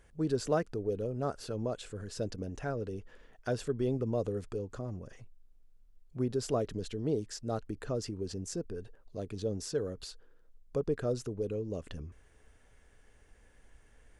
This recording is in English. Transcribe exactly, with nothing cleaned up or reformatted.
We disliked the widow not so much for her sentimentality as for being the mother of Bill Conway. We disliked Mister Meeks not because he was insipid, like his own syrups, but because the widow loved him.